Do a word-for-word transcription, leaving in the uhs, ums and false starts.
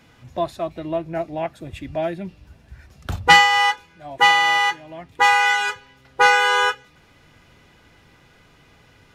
bust out the lug nut locks when she buys them. Now I'll follow up the alarm.